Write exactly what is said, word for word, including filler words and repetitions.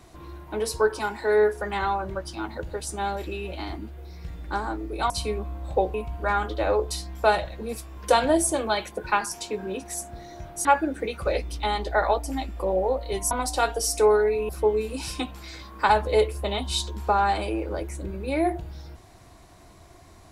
I'm just working on her for now and working on her personality, and um, we all to hopefully round it out. But we've done this in like the past two weeks. It's happened pretty quick, and our ultimate goal is almost to have the story fully have it finished by like the new year.